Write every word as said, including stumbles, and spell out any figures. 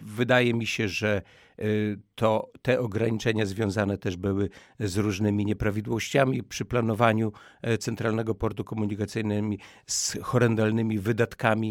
Wydaje mi się, że to te ograniczenia związane też były z różnymi nieprawidłowościami przy planowaniu Centralnego Portu Komunikacyjnego, z horrendalnymi wydatkami